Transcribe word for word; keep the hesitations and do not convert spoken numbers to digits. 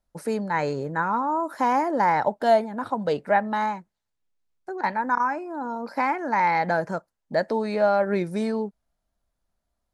phim này nó khá là ok nha, nó không bị drama, tức là nó nói ờ, khá là đời thực để tôi ờ, review